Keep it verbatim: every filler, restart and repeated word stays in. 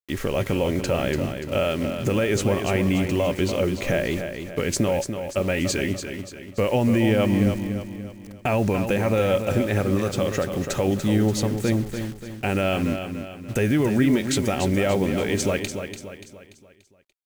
for like a long time. Um, the latest one, I Need Love, is okay, but it's not amazing. But on the um, album, they had a, I think they had another title track called Told You or something, and um, they do a remix of that on the album that is like